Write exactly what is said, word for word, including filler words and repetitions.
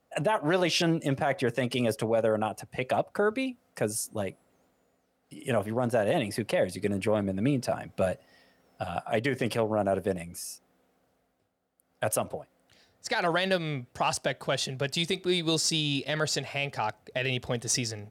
that really shouldn't impact your thinking as to whether or not to pick up Kirby, because, like, you know, if he runs out of innings, who cares? You can enjoy him in the meantime. But uh, I do think he'll run out of innings at some point. It's got a random prospect question, but do you think we will see Emerson Hancock at any point this season?